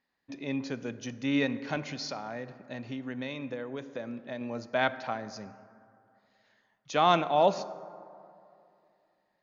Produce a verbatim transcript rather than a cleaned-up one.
into the Judean countryside, and he remained there with them and was baptizing. John also